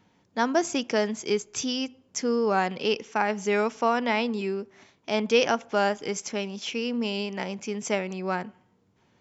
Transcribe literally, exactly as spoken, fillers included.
number sequence is T two one eight five zero four nine U and date of birth is twenty three May nineteen seventy one